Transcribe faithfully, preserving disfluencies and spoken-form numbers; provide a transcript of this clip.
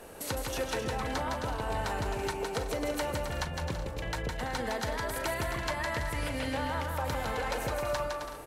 And I just